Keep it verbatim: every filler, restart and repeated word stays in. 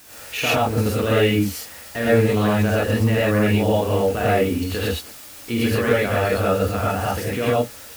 sharpens the blades, everything lines out, there's never any one-off page. Just, he's a great guy as well, does a fantastic job.